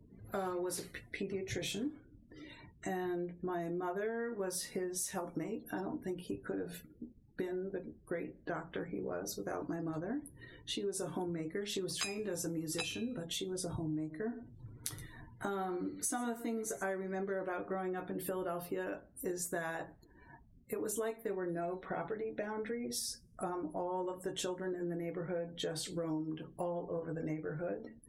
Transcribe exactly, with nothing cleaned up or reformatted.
uh, was a p- pediatrician, and my mother was his helpmate. I don't think he could have been the great doctor he was without my mother. She was a homemaker. She was trained as a musician, but she was a homemaker. Um, some of the things I remember about growing up in Philadelphia is that it was like there were no property boundaries. Um, all of the children in the neighborhood just roamed all over the neighborhood.